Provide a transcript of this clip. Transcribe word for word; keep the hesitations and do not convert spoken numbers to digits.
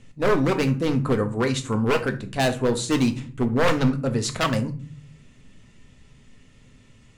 No living thing could have raced from Rickert to Caswell City to warn them of his coming.